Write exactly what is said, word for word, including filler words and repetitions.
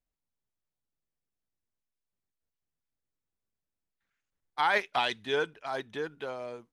I I did I did uh,